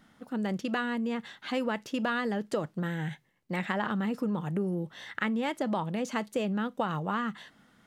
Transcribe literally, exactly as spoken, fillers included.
ความดันที่บ้านเนี่ยให้วัดที่บ้านแล้วจดมานะคะแล้วเอามาให้คุณหมอดูอันนี้จะบอกได้ชัดเจนมากกว่าว่า